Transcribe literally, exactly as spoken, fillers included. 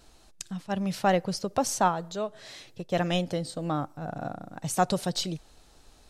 a farmi fare questo passaggio, che chiaramente insomma eh, è stato facilitato